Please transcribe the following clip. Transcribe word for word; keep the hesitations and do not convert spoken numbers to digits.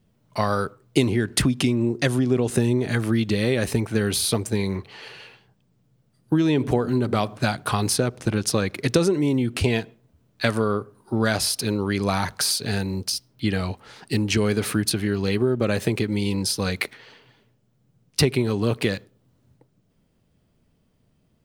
are in here tweaking every little thing every day. I think there's something really important about that concept, that it's like, it doesn't mean you can't ever rest and relax and, you know, enjoy the fruits of your labor. But I think it means like taking a look at